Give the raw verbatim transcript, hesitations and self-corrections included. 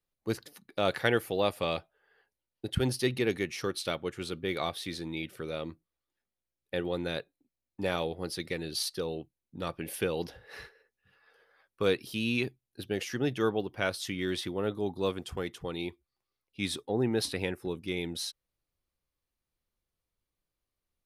With uh, Kiner Falefa, the Twins did get a good shortstop, which was a big offseason need for them, and one that now, once again, is still not been filled. But he has been extremely durable the past two years. He won a Gold Glove in twenty twenty. He's only missed a handful of games.